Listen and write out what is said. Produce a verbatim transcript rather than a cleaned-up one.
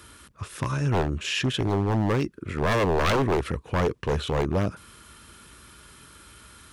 A fire and shooting in one night is rather lively for a quiet place like that.